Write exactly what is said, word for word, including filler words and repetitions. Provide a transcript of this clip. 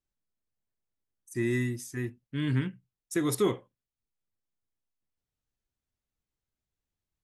Sei, sei. Uhum. Você gostou?